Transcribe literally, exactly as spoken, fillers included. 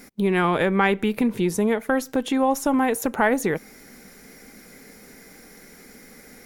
You know, it might be confusing at first, but you also might surprise yourself.